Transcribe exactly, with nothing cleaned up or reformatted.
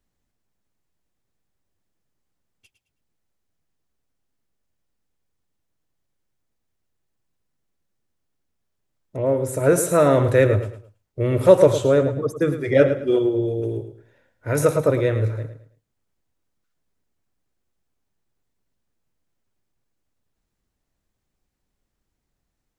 اه بس حاسسها متعبة ومخاطر شوية، موضوع ستيف بجد، و حاسسها خطر جامد الحقيقة.